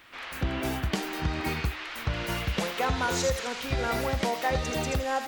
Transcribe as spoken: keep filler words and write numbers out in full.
Qu'à marcher tranquille, à moins pour qu'à tout